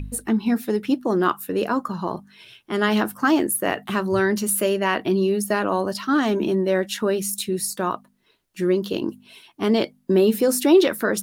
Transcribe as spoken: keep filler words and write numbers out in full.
I'm here for the people, not for the alcohol. And I have clients that have learned to say that and use that all the time in their choice to stop drinking. And it may feel strange at first.